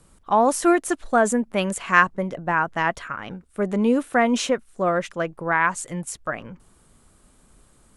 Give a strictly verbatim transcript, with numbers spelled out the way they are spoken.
All sorts of pleasant things happened about that time, for the new friendship flourished like grass in spring.